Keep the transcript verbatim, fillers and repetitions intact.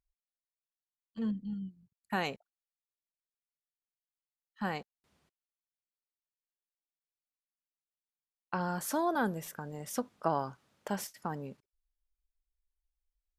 うんうん。はい。はい。ああ、そうなんですかね。そっか。確かに。